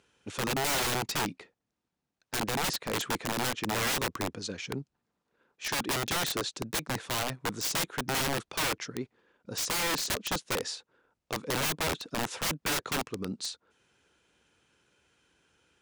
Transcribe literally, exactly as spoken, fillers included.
for the neo-antique, and in this case we can imagine no other prepossession, should induce us to dignify with the sacred name of poetry a series such as this of elaborate and threadbare compliments